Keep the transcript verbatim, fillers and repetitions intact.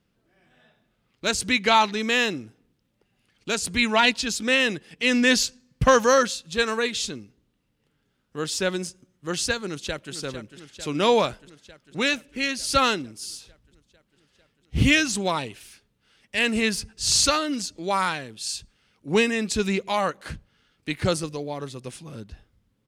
Let's be godly men. Let's be righteous men in this perverse generation. Verse seven, verse seven of chapter seven. So Noah, with his sons, his wife, and his sons' wives went into the ark because of the waters of the flood.